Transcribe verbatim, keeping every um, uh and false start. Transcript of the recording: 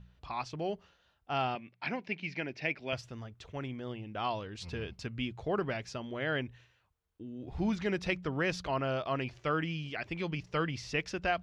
possible. Um, I don't think he's going to take less than like twenty million dollars to mm-hmm. to be a quarterback somewhere. And who's going to take the risk on a on a thirty? I think he'll be thirty-six at that